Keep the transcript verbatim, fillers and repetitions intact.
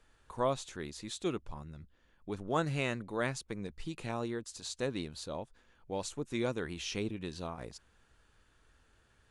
Cross trees, he stood upon them, with one hand grasping the peak halyards to steady himself, whilst with the other he shaded his eyes.